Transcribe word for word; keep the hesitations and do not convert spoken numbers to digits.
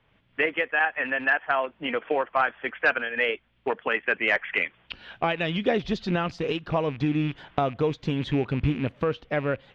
They get that, and then that's how, you know, four, five, six, seven, and eight were placed at the X Games. All right, now you guys just announced the eight Call of Duty uh, Ghost teams who will compete in the first ever